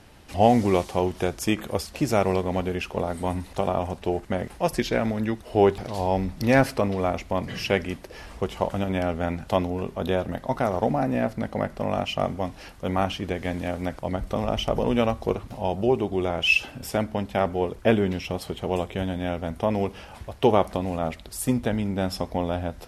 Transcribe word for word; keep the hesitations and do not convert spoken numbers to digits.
hangulat, ha úgy tetszik, az kizárólag a magyar iskolákban található meg. Azt is elmondjuk, hogy a nyelvtanulásban segít, hogyha anyanyelven tanul a gyermek, akár a román nyelvnek a megtanulásában, vagy más idegen nyelvnek a megtanulásában. Ugyanakkor a boldogulás szempontjából előnyös az, hogyha valaki anyanyelven tanul, a továbbtanulást szinte minden szakon lehet